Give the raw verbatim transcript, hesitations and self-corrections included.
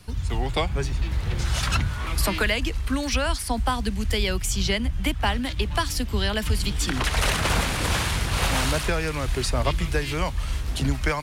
C'est pour toi ? Vas-y. Son collègue, plongeur, s'empare de bouteilles à oxygène, des palmes et part secourir la fausse victime. Un matériel, on appelle ça un rapid diver, qui nous permet